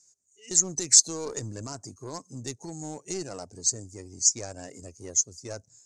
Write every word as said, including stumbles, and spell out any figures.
es un texto emblemático de cómo era la presencia cristiana en aquella sociedad